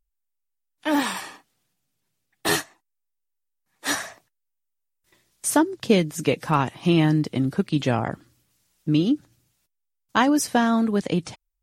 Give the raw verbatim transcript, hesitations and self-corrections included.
Some kids get caught hand in cookie jar. Me? I was found with a